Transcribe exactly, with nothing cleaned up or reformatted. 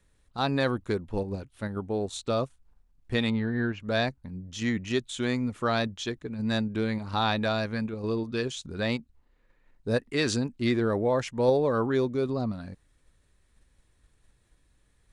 I never could pull that finger bowl stuff, pinning your ears back and jiu-jitsuing the fried chicken and then doing a high dive into a little dish that ain't, that isn't either a wash bowl or a real good lemonade.